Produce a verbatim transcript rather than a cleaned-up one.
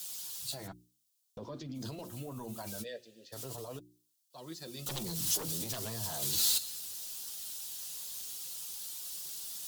ใช่ครับแล้วก็จริงๆทั้งหมดทั้งมวลรวมกันนะเนี่ยจริงๆเชฟเป็นคนเล่าเรื่อง storytelling ก็เป็นส่วนหนึ่งที่ทำให้อาหาร